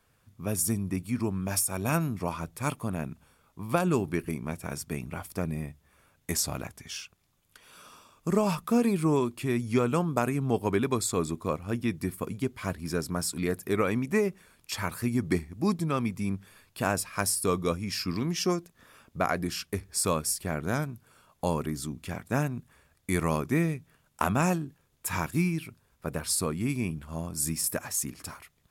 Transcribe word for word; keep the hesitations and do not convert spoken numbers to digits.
و زندگی رو مثلا راحت تر کنن، ولو به قیمت از بین رفتن اصالتش. راهکاری رو که یالوم برای مقابله با سازوکارهای دفاعی پرهیز از مسئولیت ارائه میده چرخه بهبود نامیدیم که از هست‌آگاهی شروع میشد، بعدش احساس کردن، آرزو کردن، اراده، عمل، تغییر و در سایه اینها زیست اصیل‌تر.